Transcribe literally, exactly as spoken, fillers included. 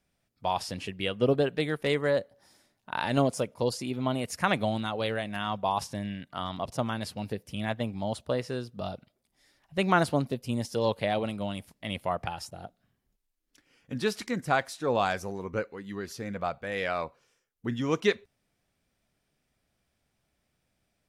Boston should be a little bit bigger favorite. I know it's like close to even money. It's kind of going that way right now. Boston um, up to minus one fifteen, I think, most places. But I think minus one fifteen is still okay. I wouldn't go any any far past that. And just to contextualize a little bit what you were saying about Bello, when you look at